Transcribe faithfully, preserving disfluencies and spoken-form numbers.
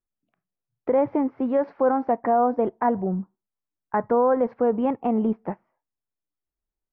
Tres sencillos fueron sacados del álbum, a todos les fue bien en listas.